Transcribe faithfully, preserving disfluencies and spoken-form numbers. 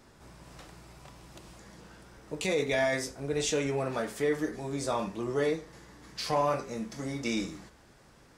Okay guys, I'm going to show you one of my favorite movies on Blu-ray, Tron in three D.